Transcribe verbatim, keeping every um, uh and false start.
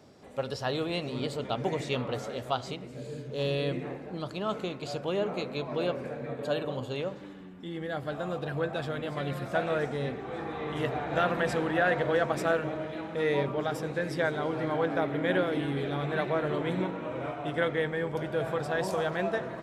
Pero te salió bien y eso tampoco siempre es, es fácil. Eh, ¿Me imaginabas que, que se podía ver, que, que podía salir como se dio? Y mira, faltando tres vueltas yo venía manifestando de que, y darme seguridad de que podía pasar eh, por la sentencia en la última vuelta primero y la bandera cuadro lo mismo. Y creo que me dio un poquito de fuerza eso, obviamente.